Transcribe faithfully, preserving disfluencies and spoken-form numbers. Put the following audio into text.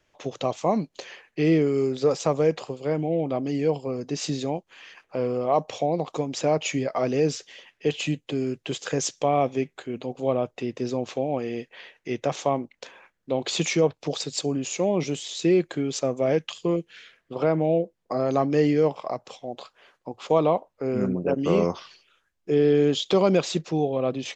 pour ta femme et euh, ça, ça va être vraiment la meilleure euh, décision euh, à prendre. Comme ça, tu es à l'aise et tu te, te stresses pas avec euh, donc voilà, tes, tes enfants et, et ta femme. Donc, si tu optes pour cette solution, je sais que ça va être vraiment euh, la meilleure à prendre. Donc voilà, euh, mon Hmm, ami, d'accord. et je te remercie pour la discussion.